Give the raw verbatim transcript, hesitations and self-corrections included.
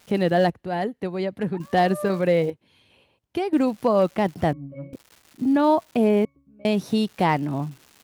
general actual, te voy a preguntar sobre ¿qué grupo o cantante no es mexicano?